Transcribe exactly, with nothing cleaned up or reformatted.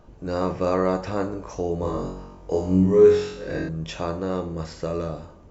Navratan Korma Omurice and Chana Masala